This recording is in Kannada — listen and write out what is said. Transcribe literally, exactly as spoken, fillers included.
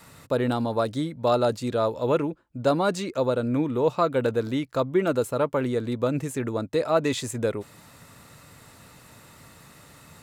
ಪರಿಣಾಮವಾಗಿ ಬಾಲಾಜಿ ರಾವ್ ಅವರು ದಮಾಜಿ ಅವರನ್ನು ಲೋಹಾಗಡದಲ್ಲಿ ಕಬ್ಬಿಣದ ಸರಪಳಿಯಲ್ಲಿ ಬಂಧಿಸಿಡುವಂತೆ ಆದೇಶಿಸಿದರು.